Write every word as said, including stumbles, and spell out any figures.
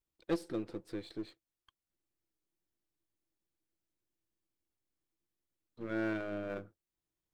Estland tatsächlich. Äh,